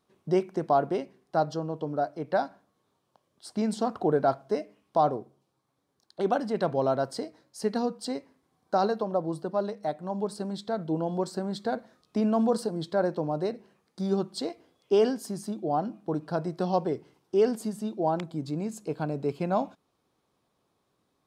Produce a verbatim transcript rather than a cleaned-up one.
দেখতে পারবে, তার জন্য তোমরা এটা স্ক্রিনশট করে রাখতে পারো। এবার যেটা বলার আছে সেটা হচ্ছে, তাহলে তোমরা বুঝতে পারলে এক নম্বর সেমিস্টার, দু নম্বর সেমিস্টার, তিন নম্বর সেমিস্টারে তোমাদের কি হচ্ছে এলসিসি ওয়ান পরীক্ষা দিতে হবে। এলসিসি ওয়ান কি জিনিস এখানে দেখে নাও।